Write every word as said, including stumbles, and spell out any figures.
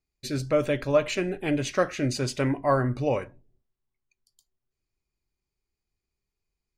cases, both a collection and destruction system are employed.